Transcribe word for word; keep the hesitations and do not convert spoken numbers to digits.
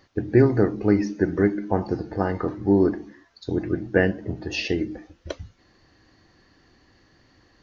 The builder placed the brick onto the plank of wood so it would bend into shape.